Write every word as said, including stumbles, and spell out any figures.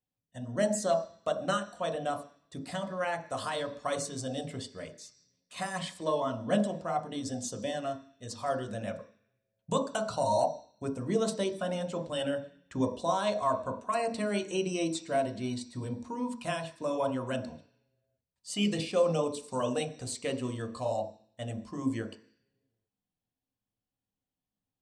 and rents up, but not quite enough to counteract the higher prices and interest rates. Cash flow on rental properties in Savannah is harder than ever. Book a call with the Real Estate Financial Planner to apply our proprietary eighty-eight strategies to improve cash flow on your rental. See the show notes for a link to schedule your call and improve your